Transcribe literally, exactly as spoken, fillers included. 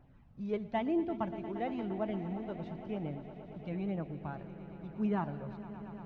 y el talento particular y el lugar en el mundo que ellos tienen y que vienen a ocupar, y cuidarlos.